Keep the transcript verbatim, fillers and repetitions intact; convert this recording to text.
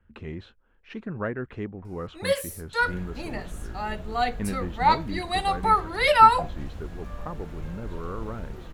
case, she can write or cable to us when she has seen the Penis, I'd like to wrap you in a burrito! That will probably never arise.